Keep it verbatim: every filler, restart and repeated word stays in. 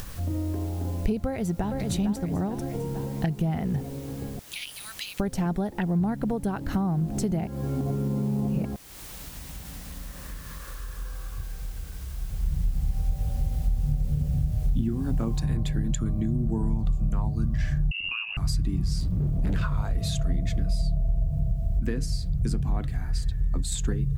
Paper is about to change the world again. Get your paper tablet at remarkable dot com today. You're about to enter into a new world of knowledge, curiosities, and high strangeness. This is a podcast of Straight